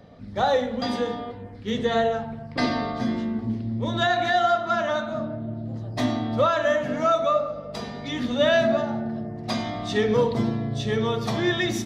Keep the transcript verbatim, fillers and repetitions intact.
Cai buja, guitarra, onde é que ela parou? Chora, rogo, e releva, chemo, chemo de feliz.